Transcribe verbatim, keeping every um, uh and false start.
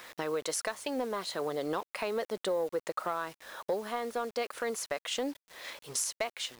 They were discussing the matter when a knock came at the door with the cry, "All hands on deck for inspection." Inspection?